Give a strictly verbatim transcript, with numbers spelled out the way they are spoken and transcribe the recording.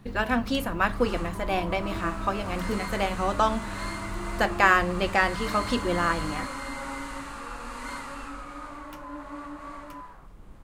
แล้วทางพี่สามารถคุยกับนักแสดงได้ไหมคะเพราะอย่างนั้นคือนักแสดงเขาต้องจัดการในการที่เขาผิดเวลาอย่างเงี้ย